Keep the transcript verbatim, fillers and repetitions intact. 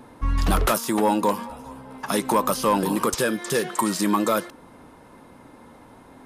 na kasi uongo haikuwa kasongo. Niko tempted kuzima ngati